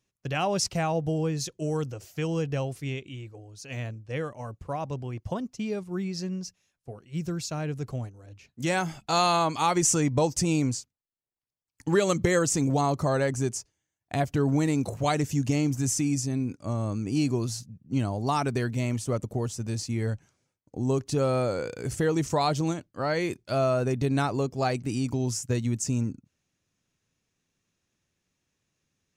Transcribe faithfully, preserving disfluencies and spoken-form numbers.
the Dallas Cowboys or the Philadelphia Eagles, and there are probably plenty of reasons for either side of the coin, Reg. Yeah, um, obviously both teams, real embarrassing wild card exits after winning quite a few games this season. Um, the Eagles, you know, a lot of their games throughout the course of this year looked uh, fairly fraudulent, right? Uh, they did not look like the Eagles that you had seen